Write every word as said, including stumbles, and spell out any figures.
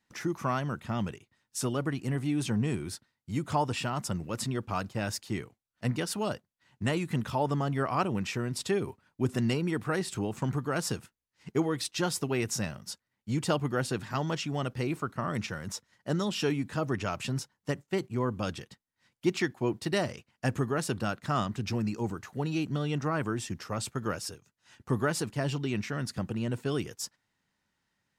True crime or comedy, celebrity interviews or news, you call the shots on what's in your podcast queue. And guess what? Now you can call them on your auto insurance too, with the Name Your Price tool from Progressive. It works just the way it sounds. You tell Progressive how much you want to pay for car insurance, and they'll show you coverage options that fit your budget. Get your quote today at Progressive dot com to join the over twenty-eight million drivers who trust Progressive. Progressive Casualty Insurance Company and Affiliates.